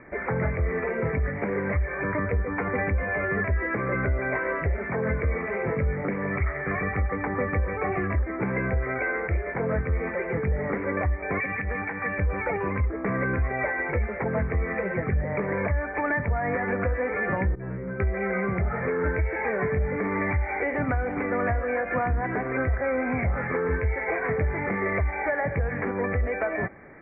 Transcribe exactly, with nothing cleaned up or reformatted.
Pour l'incroyable côté suivant. Et je marche dans la rue un soir à pas secret. Seule à seule, je comptais mes pas pour